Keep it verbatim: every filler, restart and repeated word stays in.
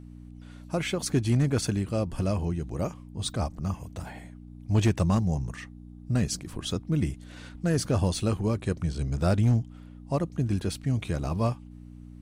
ہر شخص کے جینے کا سلیقہ بھلا ہو یا برا اس کا اپنا ہوتا ہے۔ مجھے تمام عمر نہ اس کی فرصت ملی نہ اس کا حوصلہ ہوا کہ اپنی ذمہ داریوں اور اپنی دلچسپیوں کے علاوہ